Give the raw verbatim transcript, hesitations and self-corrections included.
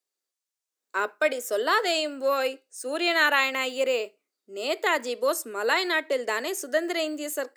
அப்படி சொல்லாதேயும் போய் சூரியநாராயண ஐயரே, நேதாஜி போஸ் மலாய் நாட்டில் தானே சுதந்திர இந்திய சர்க்கார்